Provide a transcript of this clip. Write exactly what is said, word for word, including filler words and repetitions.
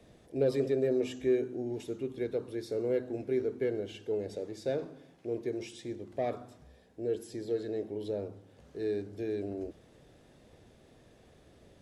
Nós entendemos que o Estatuto de Direito à Oposição não é cumprido apenas com essa adição, não temos sido parte nas decisões e na inclusão de